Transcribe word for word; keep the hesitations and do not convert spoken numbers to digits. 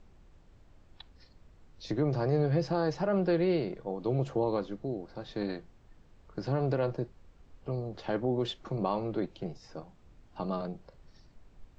지금 다니는 회사의 사람들이 어, 너무 좋아가지고 사실 그 사람들한테 좀 잘 보고 싶은 마음도 있긴 있어. 다만